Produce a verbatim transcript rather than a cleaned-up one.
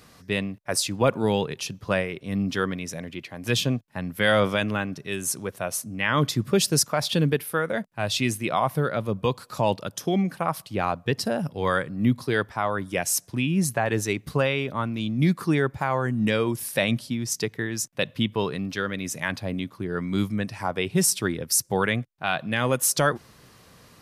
been as to what role it should play in Germany's energy transition. And Vera Wendland is with us now to push this question a bit further. Uh, she is the author of a book called Atomkraft ja bitte, or Nuclear Power Yes Please. That is a play on the nuclear power no thank you stickers that people in Germany's anti-nuclear movement have a history of sporting. Uh, now let's start